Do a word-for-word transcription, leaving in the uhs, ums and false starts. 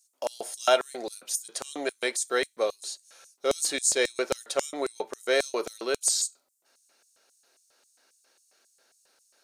all flattering lips, the tongue that makes great boasts, those who say, with our tongue we will prevail, with our lips